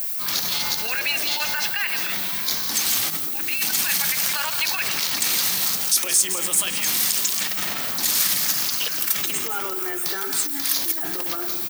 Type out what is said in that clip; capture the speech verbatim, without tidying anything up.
Уровень спорта шкалит. Убийца, пока кислород не кончится. Спасибо за совет. Кислородная станция готова.